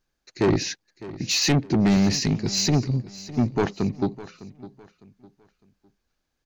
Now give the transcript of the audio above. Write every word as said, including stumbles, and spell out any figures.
case, which seemed to be missing a single important book.